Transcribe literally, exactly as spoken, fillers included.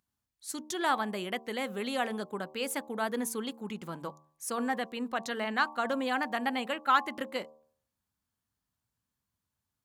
சுற்றுலா வந்த இடத்துல வெளியாளுங்க கூட பேசக்கூடாதுன்னு சொல்லி கூட்டிட்டு வந்தோம். சொன்னதை பின்பற்றலைன்னா கடுமையான தண்டனைகள் காத்துட்டு இருக்கு.